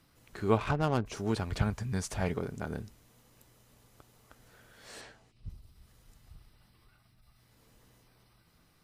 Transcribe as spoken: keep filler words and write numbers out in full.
그거 하나만 주구장창 듣는 스타일이거든 나는.